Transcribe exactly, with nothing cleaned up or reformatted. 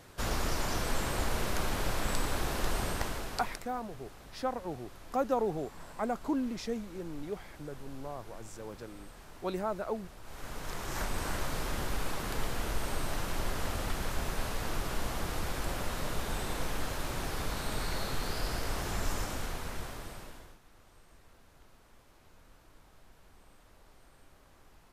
أحكامه، شرعه، قدره، على كل شيء يحمد الله عز وجل. ولهذا أو